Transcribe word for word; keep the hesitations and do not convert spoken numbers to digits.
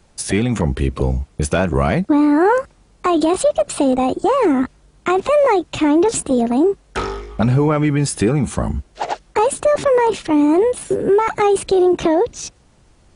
Stealing from people, is that right? Well, I guess you could say that, yeah. I've been, like, kind of stealing. And who have you been stealing from? I steal from my friends, my ice skating coach.